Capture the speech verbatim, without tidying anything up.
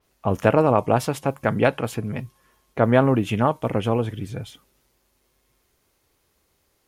El terra de la plaça ha estat canviat recentment, canviant l'original per rajoles grises.